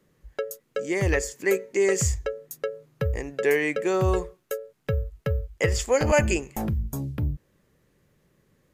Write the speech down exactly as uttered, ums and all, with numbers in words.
Yeah, let's flick this. And there you go. It is fully working.